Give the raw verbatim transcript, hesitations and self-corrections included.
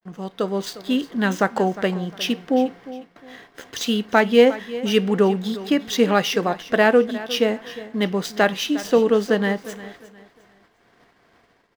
v hotovosti na zakoupení čipu v případě, že budou dítě přihlašovat prarodiče nebo starší sourozenec